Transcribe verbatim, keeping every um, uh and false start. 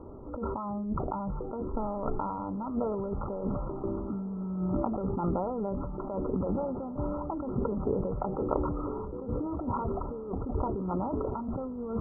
to find a special uh, number, which is um, a base number. Let's check the version, and as you can see, it is at the top. So here we have to keep tapping on it until you